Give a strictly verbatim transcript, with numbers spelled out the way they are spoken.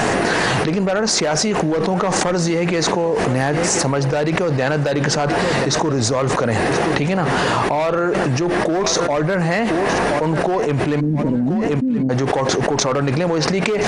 लेकिन बहरहाल सियासी क़ुव्वतों का फ़र्ज़ ये है कि इसको नहायत समझदारी के और दयानतदारी के साथ इसको रिजॉल्व करें, ठीक है ना। और जो कोर्ट्स ऑर्डर हैं उनको इम्प्लीमेंट, जो कोर्ट्स कोर्ट्स ऑर्डर निकले वो इसलिए कि